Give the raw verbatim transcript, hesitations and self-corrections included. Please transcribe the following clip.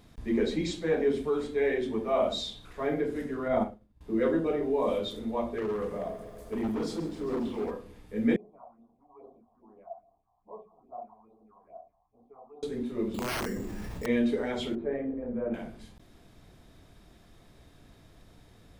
because he spent his first days with us trying to figure out who everybody was and what they were about. That he listened to absorb. And many times we listen to react. Most of the time we listen to react. Instead of listening to absorbing and to ascertain and then act.